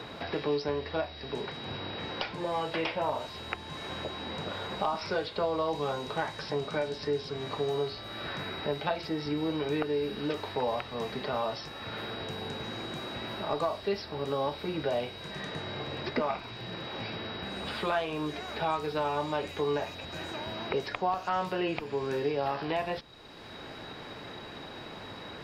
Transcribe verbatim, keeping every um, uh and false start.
Collectibles and collectibles. My dear cars. I searched all over in cracks and crevices and corners and places you wouldn't really look for for guitars. I got this one off eBay. It's got flamed Targazar maple neck. It's quite unbelievable really. I've never